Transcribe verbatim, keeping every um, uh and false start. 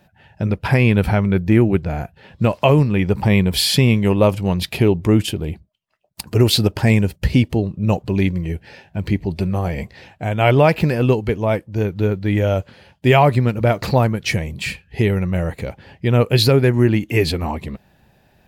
and the pain of having to deal with that. Not only the pain of seeing your loved ones killed brutally, but also the pain of people not believing you and people denying. And I liken it a little bit like the the the uh, the argument about climate change here in America, you know, as though there really is an argument.